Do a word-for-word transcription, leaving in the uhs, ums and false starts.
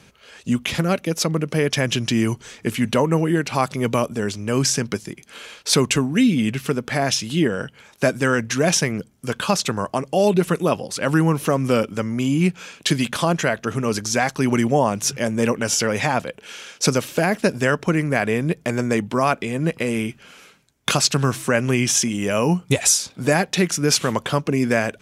You cannot get someone to pay attention to you. If you don't know what you're talking about, there's no sympathy. So to read for the past year that they're addressing the customer on all different levels, everyone from the, the me to the contractor who knows exactly what he wants and they don't necessarily have it. So the fact that they're putting that in and then they brought in a customer-friendly C E O, yes, that takes this from a company that